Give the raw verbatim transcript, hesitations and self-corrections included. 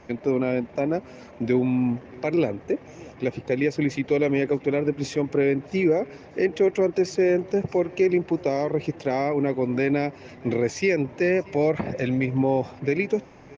de una ventana de un parlante. La Fiscalía solicitó la medida cautelar de prisión preventiva, entre otros antecedentes, porque el imputado registraba una condena reciente por el mismo delito.